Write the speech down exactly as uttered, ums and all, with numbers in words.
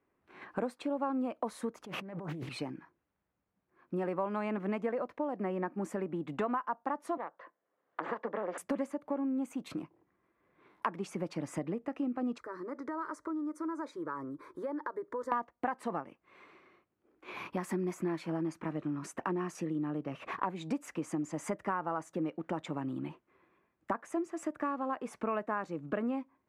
Rozčiloval mě osud těch nebohých žen. Měli volno jen v neděli odpoledne, jinak museli být doma a pracovat. A za to brali sto deset korun měsíčně. A když si večer sedli, tak jim panička hned dala aspoň něco na zašívání, jen aby pořád pracovali. Já jsem nesnášela nespravedlnost a násilí na lidech a vždycky jsem se setkávala s těmi utlačovanými. Tak jsem se setkávala i s proletáři v Brně